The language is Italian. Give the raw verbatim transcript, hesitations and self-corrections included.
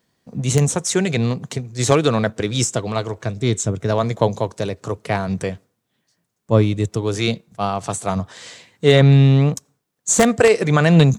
di sensazione che, non, che di solito non è prevista, come la croccantezza, perché da quando qua un cocktail è croccante, poi detto così fa, fa strano. Ehm, sempre rimanendo in,